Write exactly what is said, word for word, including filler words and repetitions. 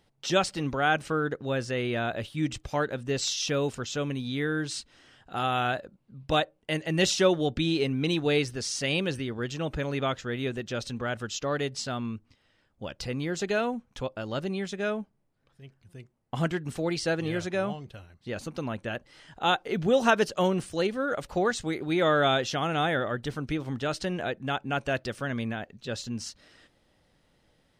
Justin Bradford was a uh, a huge part of this show for so many years. Uh, but and, and this show will be in many ways the same as the original Penalty Box Radio that Justin Bradford started some, what, ten years ago? twelve, eleven years ago? I think I think one hundred forty-seven yeah, years ago? A long time. Yeah, something like that. Uh, it will have its own flavor, of course. We we are, uh, Sean and I are, are different people from Justin. Uh, not not that different. I mean, not, Justin's